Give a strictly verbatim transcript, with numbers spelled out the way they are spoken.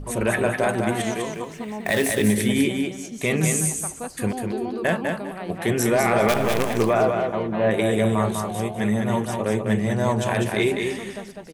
في الرحله بتاعته دي عرف ان في كنز في مكان، والكنز ده على بال ما يروح له بقى بيحاول بقى ايه يجمع الخرايط من هنا والخرايط من هنا ومش عارف ايه.